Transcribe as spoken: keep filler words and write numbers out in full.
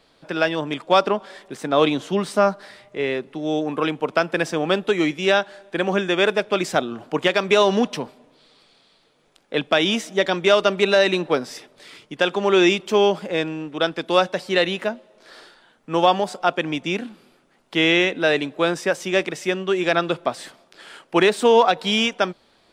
En el año dos mil cuatro, el senador Insulza eh, tuvo un rol importante en ese momento y hoy día tenemos el deber de actualizarlo, porque ha cambiado mucho el país y ha cambiado también la delincuencia. Y tal como lo he dicho en, durante toda esta gira Arica, no vamos a permitir que la delincuencia siga creciendo y ganando espacio. Por eso aquí también